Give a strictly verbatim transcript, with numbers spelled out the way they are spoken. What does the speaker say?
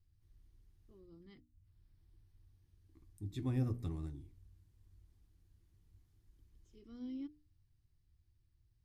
そうだね。一番嫌だったのは何？一番嫌